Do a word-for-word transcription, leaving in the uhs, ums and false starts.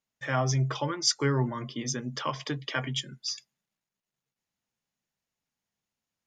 housing common squirrel monkeys and tufted capuchins.